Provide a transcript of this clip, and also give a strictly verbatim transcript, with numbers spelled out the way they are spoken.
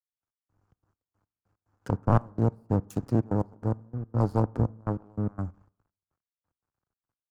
Какая версия четыре разработана